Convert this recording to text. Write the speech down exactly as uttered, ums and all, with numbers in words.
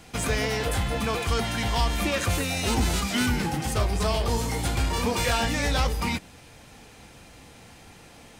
C'est notre plus grande fierté. Nous sommes en route pour gagner l'Afrique.